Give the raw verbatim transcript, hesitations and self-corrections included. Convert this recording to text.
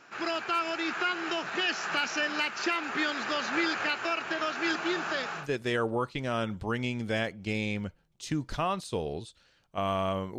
Protagonizando gestas en la Champions twenty fourteen twenty fifteen. That they are working on bringing that game to consoles. Um,